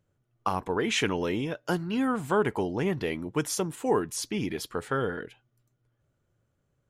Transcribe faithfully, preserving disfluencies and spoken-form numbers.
Operationally, a near-vertical landing with some forward speed is preferred.